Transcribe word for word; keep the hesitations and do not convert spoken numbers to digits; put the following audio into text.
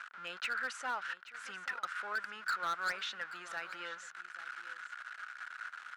Nature herself seemed to afford me corroboration of these ideas.